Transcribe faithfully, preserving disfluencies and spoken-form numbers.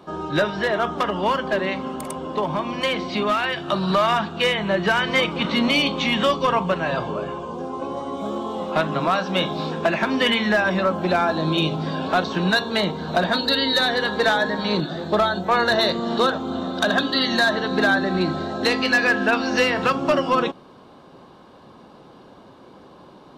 लफ्ज़ रब पर गौर करे तो हमने सिवाय अल्लाह के न जाने कितनी चीजों को रब बनाया हुआ है। हर नमाज में अल्हम्दुलिल्लाह रब्बिल आलमीन, हर सुन्नत में अल्हम्दुलिल्लाह रब्बिल आलमीन, कुरान पढ़ रहे तो अल्हम्दुलिल्लाह रब्बिल आलमीन। लेकिन अगर लफ्ज़ रब पर गौर